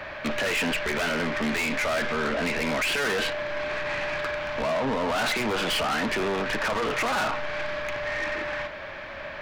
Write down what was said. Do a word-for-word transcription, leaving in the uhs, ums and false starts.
limitations prevented him from being tried for anything more serious. Well, Lasky was assigned to, to cover the trial.